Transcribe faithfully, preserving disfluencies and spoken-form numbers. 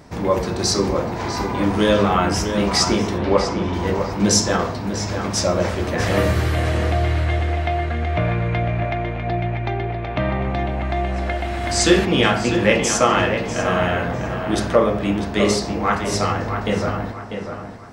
Walter De Silva, and realised the extent of what we had missed out, missed out in South Africa. Certainly, I think that side uh, was probably the best white side ever. ever.